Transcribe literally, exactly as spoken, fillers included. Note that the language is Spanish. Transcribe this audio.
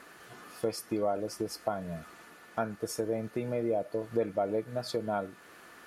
Festivales de España, antecedente inmediato del Ballet Nacional.